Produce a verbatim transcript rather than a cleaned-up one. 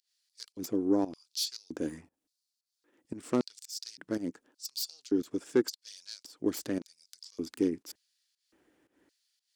It was a raw, chill day. In front of the state bank, some soldiers with fixed bayonets were standing at the closed gates.